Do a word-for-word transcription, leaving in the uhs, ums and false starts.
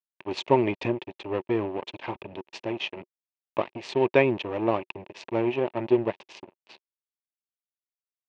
He was strongly tempted to reveal what had happened at the station, but he saw danger alike in disclosure and in reticence.